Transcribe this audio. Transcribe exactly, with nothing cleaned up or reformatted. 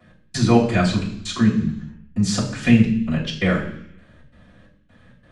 Missus Oldcastle screamed and sunk fainting on a chair.